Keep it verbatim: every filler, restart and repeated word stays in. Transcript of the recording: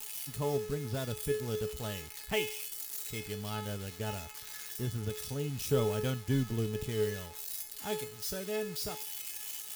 Cole brings out a fiddler to play. Hey, keep your mind out of the gutter. This is a clean show. I don't do blue material. Okay, so then, so